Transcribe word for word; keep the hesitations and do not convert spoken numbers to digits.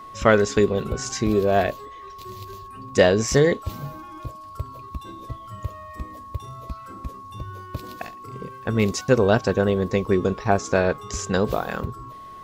farthest we went was to that desert. I mean, to the left, I don't even think we went past that snow biome.